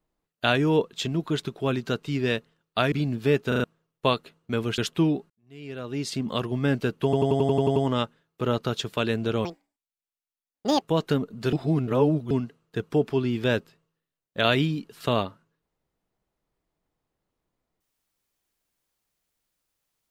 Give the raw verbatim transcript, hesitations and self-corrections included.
Ajo që nuk është kualitative, ai bin vetë pak me vështështu, ne i radhisim argumentet tona për ata që falenderojnë. Ne patëm dërguhun raugun të populli i vetë, e ai tha,